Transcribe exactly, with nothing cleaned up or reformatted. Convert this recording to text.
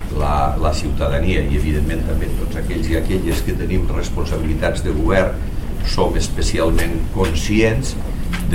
la, la ciutadania i evidentment també tots aquells i aquelles que tenim responsabilitats de govern som especialment conscients